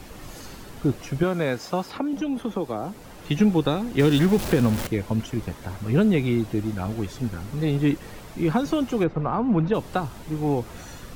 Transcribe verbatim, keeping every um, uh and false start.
그 주변에서 삼중 수소가 기준보다 열일곱 배 넘게 검출이 됐다, 뭐 이런 얘기들이 나오고 있습니다. 근데 이제 이 한수원 쪽에서는 아무 문제 없다, 그리고